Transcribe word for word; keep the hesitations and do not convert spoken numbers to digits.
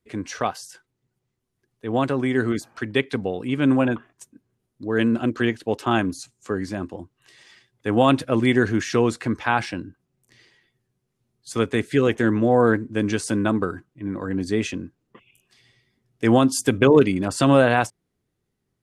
can trust. They want a leader who is predictable, even when it, we're in unpredictable times, for example. They want a leader who shows compassion so that they feel like they're more than just a number in an organization. They want stability. Now, some of that has